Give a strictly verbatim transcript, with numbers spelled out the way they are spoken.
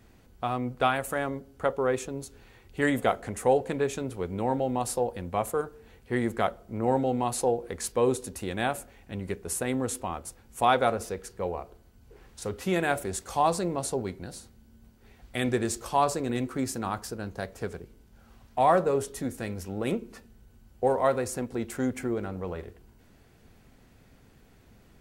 um, diaphragm preparations. Here you've got control conditions with normal muscle in buffer. Here you've got normal muscle exposed to T N F, and you get the same response. Five out of six go up. So T N F is causing muscle weakness, and it is causing an increase in oxidant activity. Are those two things linked, or are they simply true, true, and unrelated?